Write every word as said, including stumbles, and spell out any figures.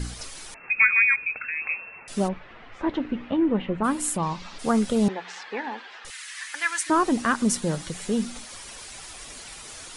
Well, such of the English as I saw weren't gay enough spirits, and there was not an atmosphere of defeat.